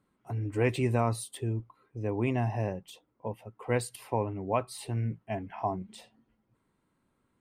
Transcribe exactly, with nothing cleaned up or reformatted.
Andretti thus took the win ahead of a crestfallen Watson and Hunt.